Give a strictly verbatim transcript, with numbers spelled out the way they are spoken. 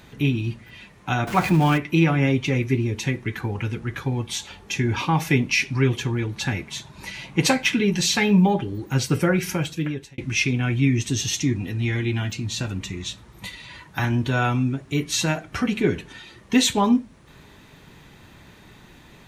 E, uh, black and white E I A J video tape recorder that records to half inch reel-to-reel tapes. It's actually the same model as the very first videotape machine I used as a student in the early nineteen seventies, and um, it's uh, pretty good. This one